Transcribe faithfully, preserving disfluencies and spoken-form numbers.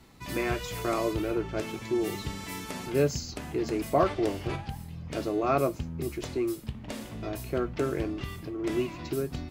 mats, trowels, and other types of tools. This is a bark woven. Has a lot of interesting uh, character and, and relief to it.